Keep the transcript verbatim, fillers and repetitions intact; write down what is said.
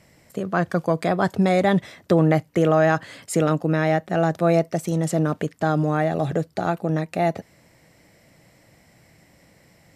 Vaikka kokevat meidän tunnetiloja silloin, kun me ajatellaan, että voi, että siinä se napittaa mua ja lohduttaa, kun näkee, että